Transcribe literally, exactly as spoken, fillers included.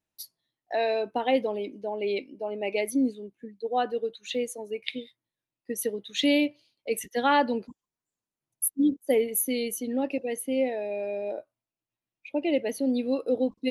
Euh, pareil, dans les, dans, les, dans les magazines, ils n'ont plus le droit de retoucher sans écrire que c'est retouché, et cetera. Donc, c'est une loi qui est passée, euh, je crois qu'elle est passée au niveau européen